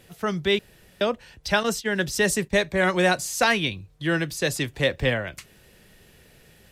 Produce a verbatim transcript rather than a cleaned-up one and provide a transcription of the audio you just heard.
from B. Tell us you're an obsessive pet parent without saying you're an obsessive pet parent.